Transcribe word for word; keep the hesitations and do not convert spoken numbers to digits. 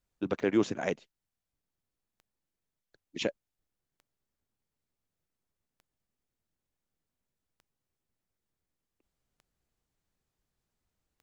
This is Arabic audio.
البكالوريوس العادي. مش